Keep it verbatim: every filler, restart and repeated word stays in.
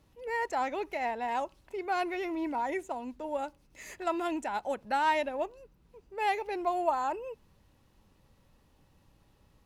แม่จ๋าก็แก่แล้วที่บ้านก็ยังมีหมาอีกสองตัวลำพังจ๋าอดได้แต่ว่าแม่ก็เป็นเบาหวาน